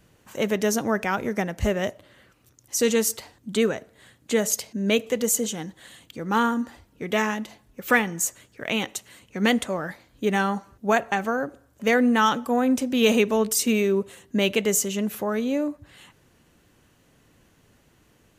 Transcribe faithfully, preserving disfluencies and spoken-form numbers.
If it doesn't work out, you're going to pivot. So just do it. Just make the decision. Your mom, your dad, your friends, your aunt, your mentor, you know, whatever, they're not going to be able to make a decision for you.